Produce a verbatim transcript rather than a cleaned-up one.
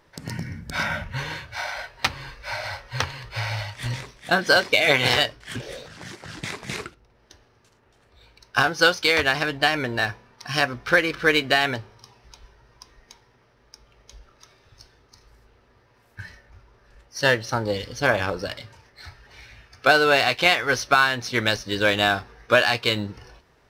I'm so scared. I'm so scared. I have a diamond now. I have a pretty, pretty diamond. Sorry, Sanjay. It's alright, Jose. By the way, I can't respond to your messages right now, but I can